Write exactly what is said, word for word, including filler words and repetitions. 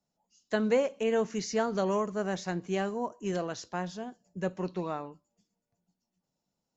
També era oficial de l'Orde de Santiago i de l'Espasa de Portugal.